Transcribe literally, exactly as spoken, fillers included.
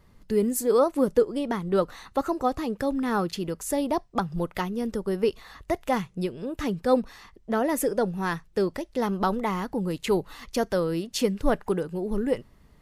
tuyến giữa vừa tự ghi bàn được và không có thành công nào chỉ được xây đắp bằng một cá nhân thưa quý vị. Tất cả những thành công đó là sự tổng hòa từ cách làm bóng đá của người chủ cho tới chiến thuật của đội ngũ huấn luyện